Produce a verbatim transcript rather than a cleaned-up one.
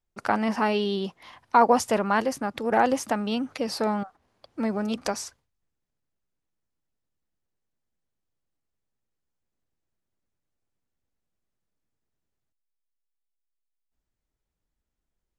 volcanes hay aguas termales naturales también que son muy bonitas.